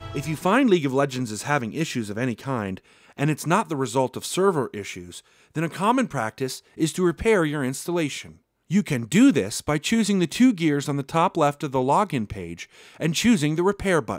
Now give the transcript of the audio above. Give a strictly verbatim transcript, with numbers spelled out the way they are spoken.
If you find League of Legends is having issues of any kind, and it's not the result of server issues, then a common practice is to repair your installation. You can do this by choosing the two gears on the top left of the login page and choosing the repair button.